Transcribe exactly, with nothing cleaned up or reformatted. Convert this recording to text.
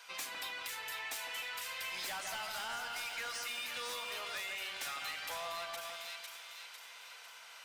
E a saudade que eu sinto, meu bem, não me pode.